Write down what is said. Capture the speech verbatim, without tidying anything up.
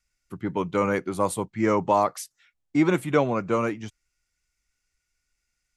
for people to donate. There's also a P O box. Even if you don't want to donate, you just